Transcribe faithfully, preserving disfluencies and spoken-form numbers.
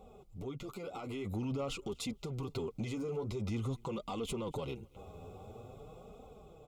বৈঠকের আগে গুরুদাস ও চিত্তব্রত নিজেদের মধ্যে দীর্ঘক্ষণ আলোচনা করেন।